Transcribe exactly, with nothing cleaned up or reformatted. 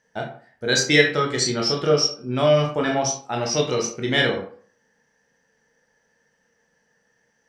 ¿Ah? Pero es cierto que si nosotros no nos ponemos a nosotros primero